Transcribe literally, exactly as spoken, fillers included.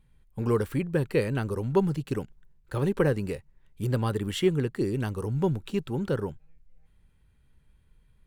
உங்களோட ஃபீட்பேக்க நாங்க ரொம்ப மதிக்கிறோம், கவலைப்படாதீங்க, இந்த மாதிரி விஷயங்களுக்கு நாங்க ரொம்ப முக்கியத்துவம் தர்றோம்.